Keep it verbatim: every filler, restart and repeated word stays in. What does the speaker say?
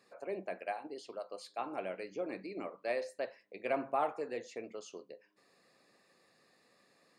trenta gradi sulla Toscana, la regione di nord-est e gran parte del centro-sud.